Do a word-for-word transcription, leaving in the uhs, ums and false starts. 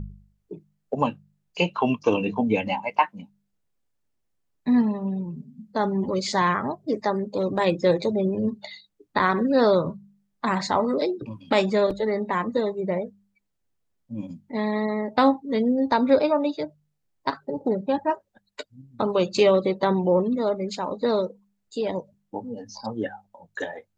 Ủa mà cái khung tường thì khung giờ nào hay tắt nhỉ? Ừm, tầm buổi sáng thì tầm từ bảy giờ cho đến tám giờ, à sáu rưỡi, Ừ. bảy giờ cho đến tám giờ gì đấy. Ừ. À, đâu đến tám rưỡi luôn đi chứ, tắc cũng khủng khiếp lắm. Còn buổi chiều thì tầm bốn giờ đến sáu giờ chiều. Bốn giờ sáu giờ, ok.